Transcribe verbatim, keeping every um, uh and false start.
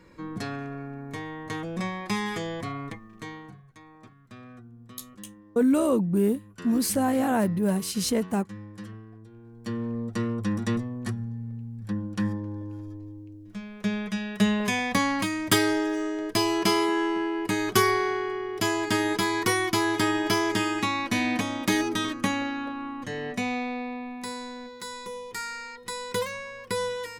Olóògbé Musa Yar'Adua ṣiṣẹ́ takun.